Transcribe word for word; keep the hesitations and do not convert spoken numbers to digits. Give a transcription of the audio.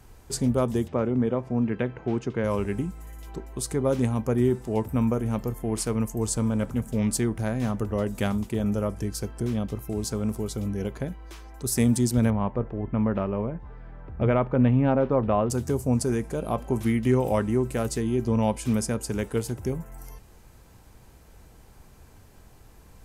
Screen पर आप देख पा रहे हो मेरा फ़ोन डिटेक्ट हो चुका है ऑलरेडी। तो उसके बाद यहाँ पर ये पोर्ट नंबर यहाँ पर फोर सेवन फोर सेवन मैंने अपने फ़ोन से उठाया है। यहाँ पर ड्रॉइड गैम के अंदर आप देख सकते हो यहाँ पर फोर सेवन फोर सेवन दे रखा है, तो सेम चीज़ मैंने वहाँ पर पोर्ट नंबर डाला हुआ है। अगर आपका नहीं आ रहा है तो आप डाल सकते हो फ़ोन से देखकर। आपको वीडियो ऑडियो क्या चाहिए दोनों ऑप्शन में से आप सिलेक्ट कर सकते हो।